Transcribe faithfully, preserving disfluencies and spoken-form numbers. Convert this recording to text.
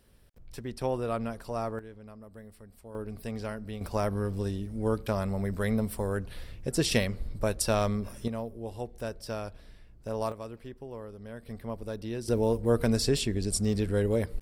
to be told that I'm not collaborative and I'm not bringing forward and things aren't being collaboratively worked on when we bring them forward, it's a shame. But, um, you know, we'll hope that uh, that a lot of other people or the mayor can come up with ideas that will work on this issue because it's needed right away.